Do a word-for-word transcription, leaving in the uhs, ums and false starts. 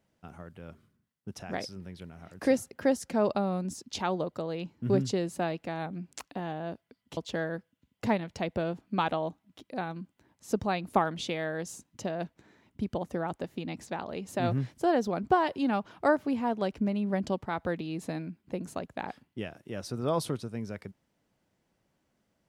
not hard to, the taxes right. and things are not hard. Chris, so. Chris co-owns Chow Locally, mm-hmm. which is like um, a culture kind of type of model, um, supplying farm shares to people throughout the Phoenix Valley. So, mm-hmm. so that is one. But, you know, or if we had like mini rental properties and things like that. Yeah. Yeah. So there's all sorts of things that could